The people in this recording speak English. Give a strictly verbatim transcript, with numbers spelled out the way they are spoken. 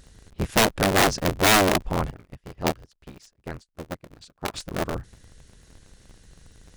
He felt there was a blow upon him if he held his peace against the wickedness across the river.